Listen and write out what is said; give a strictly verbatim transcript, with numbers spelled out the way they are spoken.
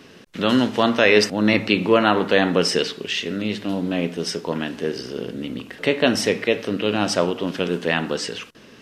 Domnul Ponta este un epigon al lui Traian Băsescu și nici nu merită să comentez nimic. Cred că în secret întotdeauna s-a avut un fel de Traian Băsescu.